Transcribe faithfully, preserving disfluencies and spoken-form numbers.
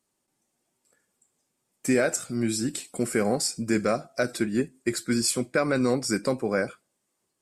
Théâtre, musique, conférences, débats, ateliers, expositions permanentes et temporaires.